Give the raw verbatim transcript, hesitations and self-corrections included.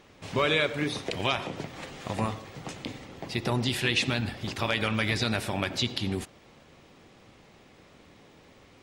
Bon, allez, à plus. Au revoir. Au revoir. C'est Andy Fleischmann. Il travaille dans le magasin d'informatique qui nous...